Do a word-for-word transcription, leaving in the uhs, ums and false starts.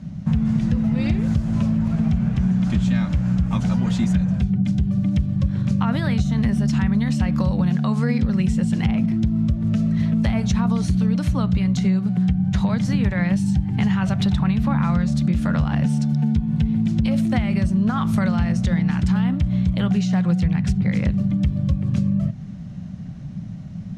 Where? Good shout. I'll tell what she said. Ovulation is the time in your cycle when an ovary releases an egg. The egg travels through the fallopian tube towards the uterus and has up to twenty-four hours to be fertilized. If the egg is not fertilized during that time, it'll be shed with your next period.